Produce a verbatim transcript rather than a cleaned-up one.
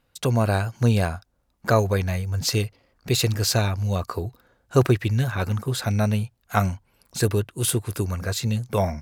कास्ट'मारआ मैया गाव बायनाय मोनसे बेसेनगोसा मुवाखौ होफैफिन्नो हागोनखौ सान्नानै आं जोबोद उसु-खुथु मोनगासिनो दं।